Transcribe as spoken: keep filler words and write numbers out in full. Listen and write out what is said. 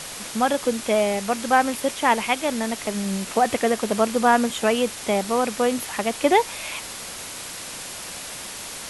في مرة كنت برضو بعمل سيرش على حاجة، ان انا كان في وقت كده كنت برضو بعمل شوية باوربوينتس وحاجات كده.